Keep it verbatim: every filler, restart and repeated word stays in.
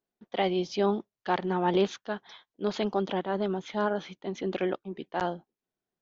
tradición carnavalesca, no se encontrará demasiada resistencia entre los invitados.